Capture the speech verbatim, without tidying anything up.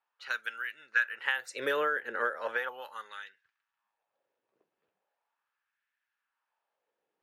have been written that enhance Emailer and are available online.